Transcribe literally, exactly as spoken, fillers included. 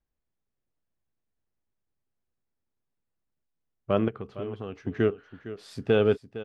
Ben de katılıyorum sana çünkü site evet